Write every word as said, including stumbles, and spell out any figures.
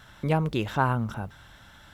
ย่ำกี่ข้างครับ